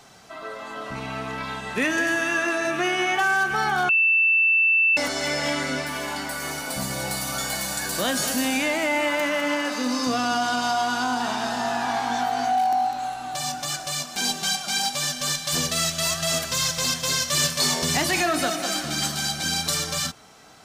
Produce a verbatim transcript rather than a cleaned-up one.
बस ये दुआ ऐसे करो सब।